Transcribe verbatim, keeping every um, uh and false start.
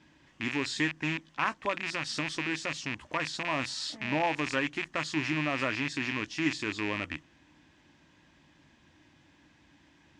E você tem atualização sobre esse assunto. Quais são as é. novas aí? O que está surgindo nas agências de notícias, ô Anabi?